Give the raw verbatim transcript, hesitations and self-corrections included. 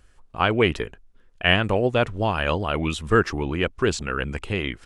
I waited, and all that while I was virtually a prisoner in the cave.